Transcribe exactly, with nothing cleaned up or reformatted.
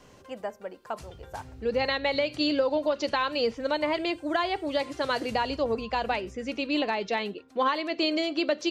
ये दस बड़ी खबरों के साथ लुधियाना एमएलए की लोगों को चेतावनी, सिंधवा नहर में कूड़ा या पूजा की सामग्री डाली तो होगी कार्रवाई, सीसीटीवी लगाए जाएंगे। मोहाली में तीन दिन की बच्ची